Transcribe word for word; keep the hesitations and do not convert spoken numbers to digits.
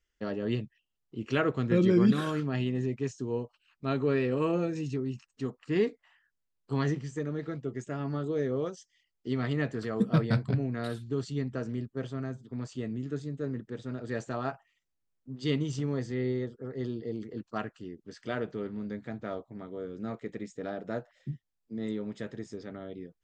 que vaya bien. Y claro, cuando él No le llegó, no, dijo. imagínese que estuvo Mago de Oz y yo, ¿y yo qué? ¿Cómo así que usted no me contó que estaba Mago de Oz? Imagínate, o sea, habían como unas doscientas mil personas, como cien mil, doscientas mil personas, o sea, estaba llenísimo ese, el, el, el parque. Pues claro, todo el mundo encantado con Mago de Oz. No, qué triste, la verdad, me dio mucha tristeza no haber ido.